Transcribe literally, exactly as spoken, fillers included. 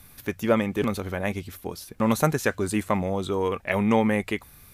effettivamente non sapeva neanche chi fosse. Nonostante sia così famoso, è un nome che